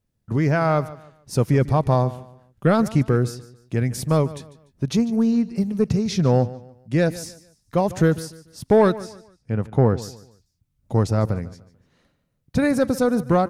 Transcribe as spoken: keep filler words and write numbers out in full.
We have Sophia Popov, Groundskeepers, Getting Smoked, the Jingweed Invitational, Gifts, Golf Trips, Sports, and of course, Course Happenings. Today's episode is brought